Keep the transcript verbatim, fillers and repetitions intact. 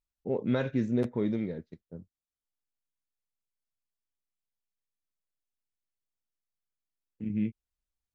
O merkezine koydum gerçekten. Hı hı.